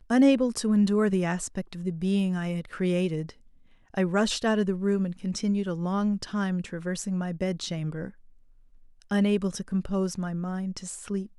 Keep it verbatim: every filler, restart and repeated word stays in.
Unable to endure the aspect of the being I had created, I rushed out of the room and continued a long time traversing my bedchamber, unable to compose my mind to sleep.